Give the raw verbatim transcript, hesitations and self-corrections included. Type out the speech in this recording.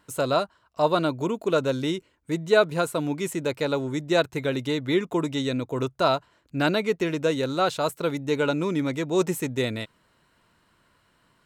ಸಲ ಅವನ ಗುರುಕುಲದಲ್ಲಿ ವಿದ್ಯಾಭ್ಯಾಸ ಮುಗಿಸಿದ ಕೆಲವು ವಿದ್ಯಾರ್ಥಿಗಳಿಗೆ ಬೀಳ್ಕೊಡುಗೆಯನ್ನು ಕೊಡುತ್ತಾ ನನಗೆ ತಿಳಿದ ಎಲ್ಲಾ ಶಾಸ್ತ್ರವಿದ್ಯೆಗಳನ್ನೂ ನಿಮಗೆ ಬೋಧಿಸಿದ್ದೇನೆ.